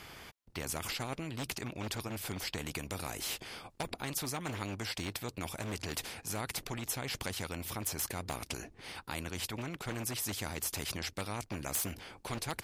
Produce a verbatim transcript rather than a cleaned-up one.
Der Sachschaden liegt im unteren fünfstelligen Bereich. Ob ein Zusammenhang besteht, wird noch ermittelt, sagt Polizeisprecherin Franziska Bartel. Einrichtungen können sich sicherheitstechnisch beraten lassen. Kontakt